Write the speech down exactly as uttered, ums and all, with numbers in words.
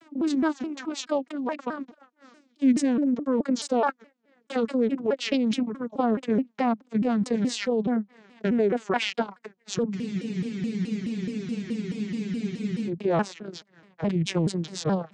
was nothing to a sculptor like them. He examined the broken stock, calculated what change he would require to adapt the gun to his shoulder, and made a fresh stock. So piastres had he chosen to sell.